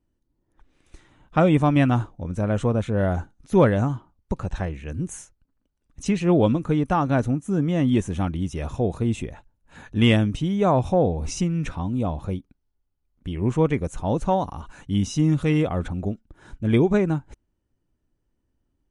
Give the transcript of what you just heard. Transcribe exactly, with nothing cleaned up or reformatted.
还有一方面呢，我们再来说的是做人啊，不可太仁慈。其实我们可以大概从字面意思上理解厚黑学，脸皮要厚，心肠要黑。比如说这个曹操啊，以心黑而成功，那刘备呢，